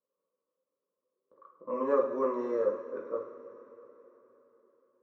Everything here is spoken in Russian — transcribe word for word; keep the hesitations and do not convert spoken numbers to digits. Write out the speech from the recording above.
у меня агония это